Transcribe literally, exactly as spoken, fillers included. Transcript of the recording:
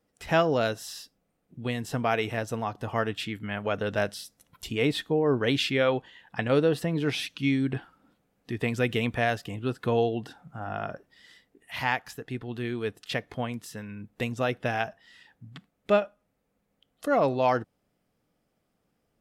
tell us when somebody has unlocked a hard achievement, whether that's T A score, ratio. I know those things are skewed through things like Game Pass, games with gold, uh, hacks that people do with checkpoints and things like that. But for a large